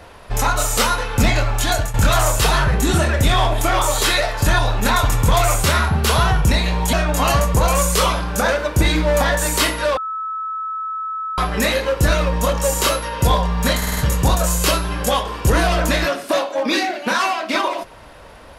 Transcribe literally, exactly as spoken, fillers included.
Pop a pop it, nigga, just cut about it. You say you don't feel shit, still now roll the top, but nigga, get him on the road. Let the people have to get the nigga, tell them what the fuck you want, nigga, what the fuck you want. Real niggas fuck with me, now I give a